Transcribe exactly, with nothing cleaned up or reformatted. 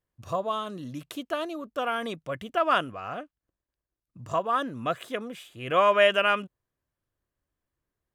भवान् लिखितानि उत्तराणि पठितवान् वा? भवान् मह्यं शिरोवेदनां